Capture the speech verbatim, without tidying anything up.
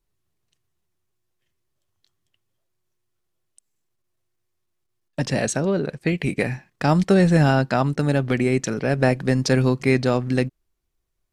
अच्छा ऐसा बोल रहा है, फिर ठीक है। काम तो वैसे हाँ, काम तो मेरा बढ़िया ही चल रहा है, बैक बेंचर होके जॉब लग।